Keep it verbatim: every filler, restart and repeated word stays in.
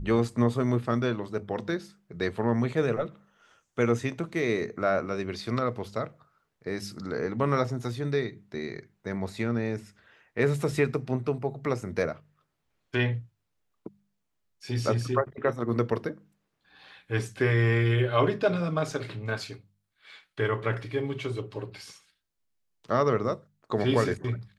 Yo no soy muy fan de los deportes de forma muy general, pero siento que la, la diversión al apostar es, el- bueno, la sensación de, de, de emociones es hasta cierto punto un poco placentera. Sí, sí, ¿Ah, sí, ¿Tú sí. practicas algún deporte? Este, ahorita nada más al gimnasio, pero practiqué muchos deportes. Ah, ¿de verdad? ¿Cómo Sí, sí, cuáles? sí.